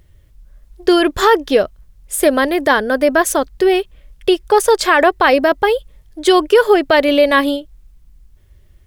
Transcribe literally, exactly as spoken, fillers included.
ଦୁର୍ଭାଗ୍ୟ, ସେମାନେ ଦାନ ଦେବା ସତ୍ତ୍ୱେ ଟିକସ ଛାଡ଼ ପାଇବା ପାଇଁ ଯୋଗ୍ୟ ହୋଇପାରିଲେ ନାହିଁ।